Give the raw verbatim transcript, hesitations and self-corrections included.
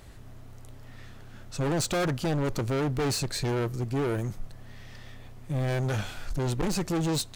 So we're going to start again with the very basics here of the gearing, and there's basically just